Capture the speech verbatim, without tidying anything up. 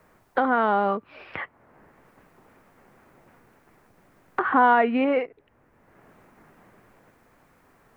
हाँ। हाँ ये